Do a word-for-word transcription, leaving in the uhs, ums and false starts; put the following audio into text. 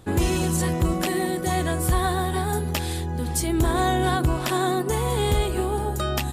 네 자꾸 그대란 사람 놓지 말라고 하네요.